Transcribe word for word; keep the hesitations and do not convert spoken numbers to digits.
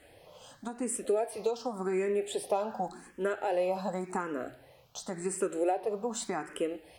Do tej sytuacji doszło w rejonie przystanku na Alejach Rejtana. czterdziestodwulatek był świadkiem,